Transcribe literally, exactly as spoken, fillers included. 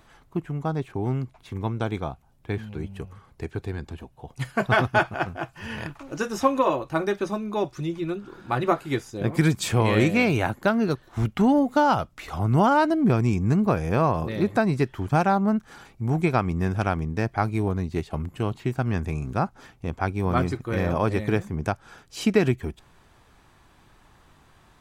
그 중간에 좋은 징검다리가 될 수도 음. 있죠. 대표되면 더 좋고. 어쨌든 선거, 당대표 선거 분위기는 많이 바뀌겠어요. 그렇죠. 예. 이게 약간 그러니까 구도가 변화하는 면이 있는 거예요. 네. 일단 이제 두 사람은 무게감 있는 사람인데 박 의원은 이제 점조 칠십삼 년생인가? 예, 박 의원이 예, 어제 네. 그랬습니다. 시대를 교체.